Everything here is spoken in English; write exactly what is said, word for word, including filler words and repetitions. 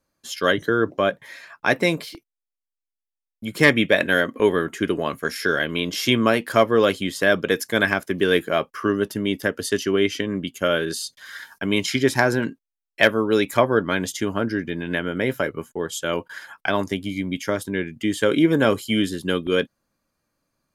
striker, but I think you can't be betting her over two to one for sure. I mean, she might cover, like you said, but it's going to have to be like a prove it to me type of situation because, I mean, she just hasn't ever really covered minus two hundred in an M M A fight before. So I don't think you can be trusting her to do so, even though Hughes is no good.